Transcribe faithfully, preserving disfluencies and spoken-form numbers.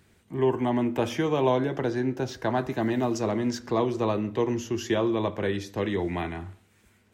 L'ornamentació de l'olla presenta esquemàticament els elements claus de l'entorn social de la prehistòria humana.